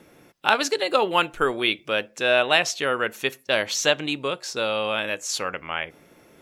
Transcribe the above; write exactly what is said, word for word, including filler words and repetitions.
I was going to go one per week, but uh, last year I read fifty, or seventy books, so that's sort of my